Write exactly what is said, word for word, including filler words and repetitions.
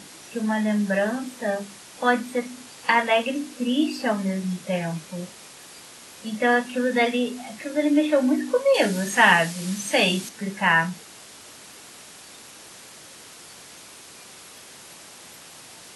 que uma lembrança pode ser alegre e triste ao mesmo tempo. Então aquilo dali, aquilo dali mexeu muito comigo, sabe? Não sei explicar.